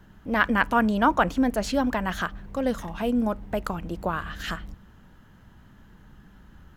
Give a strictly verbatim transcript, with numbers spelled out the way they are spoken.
ณณตอนนี้เนาะก่อนที่มันจะเชื่อมกันนะคะก็เลยขอให้งดไปก่อนดีกว่าค่ะ